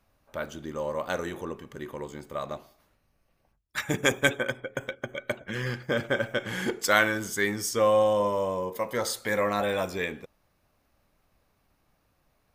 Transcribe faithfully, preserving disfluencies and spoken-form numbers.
Peggio di loro, ero io quello più pericoloso in strada. ceh nel senso, propio a speronare la gente.